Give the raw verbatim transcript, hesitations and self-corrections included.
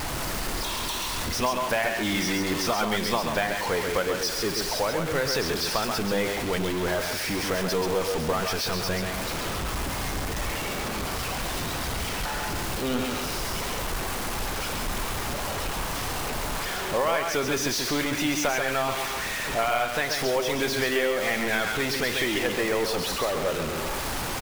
It's not that easy. It's not, I mean, it's not that quick, but it's it's quite impressive. It's fun to make when you have a few friends over for brunch or something. Mm. All right, so this is Foodie T signing off. Uh, thanks for watching this video, and uh, please make sure you hit the old subscribe button.